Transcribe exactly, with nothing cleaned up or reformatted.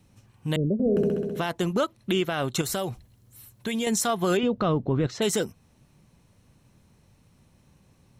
nền đất và từng bước đi vào chiều sâu. Tuy nhiên so với yêu cầu của việc xây dựng